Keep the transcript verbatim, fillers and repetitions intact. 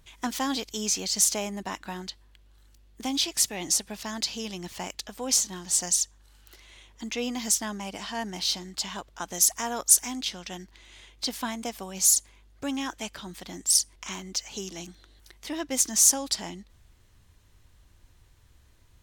and found it easier to stay in the background. Then she experienced the profound healing effect of voice analysis. Andrina has now made it her mission to help others, adults and children, to find their voice, bring out their confidence and healing. Through her business Soul Tone,